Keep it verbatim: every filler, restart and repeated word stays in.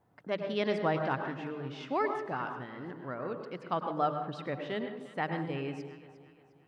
that he and his wife, Doctor Julie Schwartz Gottman, wrote. It's called The Love Prescription, Seven Days